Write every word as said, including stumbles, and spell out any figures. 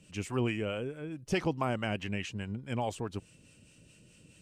just really uh, tickled my imagination in, in all sorts of